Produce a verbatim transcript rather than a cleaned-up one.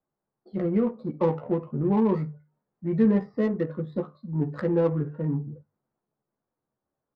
Thiriot, qui, entre autres louanges, lui donna celle d'être sorti d'une très noble famille.